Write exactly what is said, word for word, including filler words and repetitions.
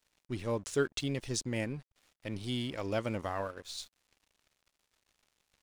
We held thirteen of his men, and he eleven of ours.